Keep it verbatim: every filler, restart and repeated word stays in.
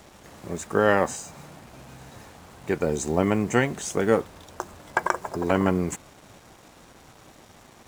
There's grouse. Get those lemon drinks. They got lemon